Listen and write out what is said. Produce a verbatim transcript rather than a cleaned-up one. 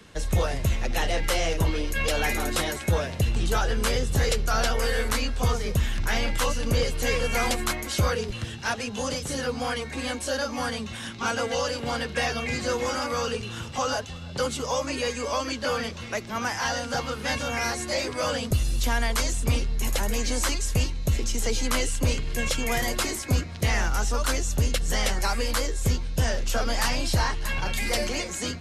Transport. I got that bag on me, feel like I'm transport. He dropped the mixtape, thought I would've reposted. I ain't posted mixtape cause I don't f*** shorty. I be booted to the morning, P M to the morning. My little Wody wanna bag him, he just wanna roll it. Hold up, don't you owe me, yeah you owe me, don't it? Like I'm an island of adventure, how I stay rolling. Tryna diss me, I need you six feet. She say she miss me, then she wanna kiss me. Damn, I'm so crispy, Zan got me dizzy. Yeah, trouble, I ain't shy, I keep that glitzy.